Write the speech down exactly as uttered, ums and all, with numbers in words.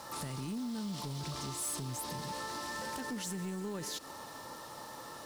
в старинном городе Суздале. Так уж завелось,